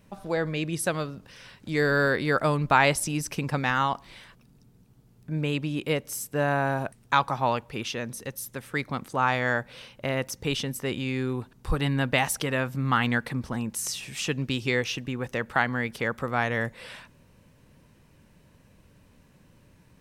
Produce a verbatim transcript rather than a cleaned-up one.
where maybe some of your your own biases can come out. Maybe it's the alcoholic patients, it's the frequent flyer, it's patients that you put in the basket of minor complaints, shouldn't be here, should be with their primary care provider.